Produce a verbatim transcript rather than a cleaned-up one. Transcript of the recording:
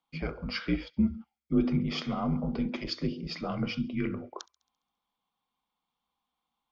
Bücher und Schriften über den Islam und den christlich-islamischen Dialog.